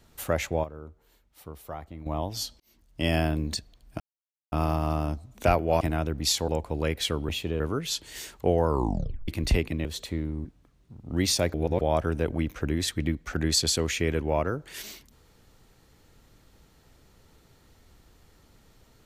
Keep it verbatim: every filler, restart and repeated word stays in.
fresh water for fracking wells. And uh, that water can either be stored in local lakes or rivers, or we can take initiatives to recycle the water that we produce. We do produce associated water.